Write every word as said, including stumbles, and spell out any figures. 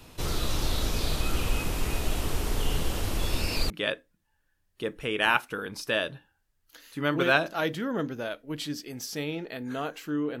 Get get paid after instead. Do you remember Wait, that? I do remember that, which is insane and not true and